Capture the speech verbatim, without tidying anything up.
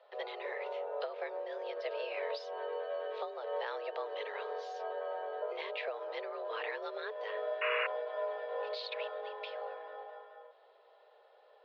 than an Earth over millions of years, full of valuable minerals. Natural mineral water La Mata. Extremely pure.